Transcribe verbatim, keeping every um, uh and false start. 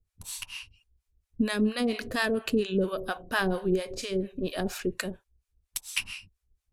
Nam Nile kato ki i lobo apar wi acel i Afrika.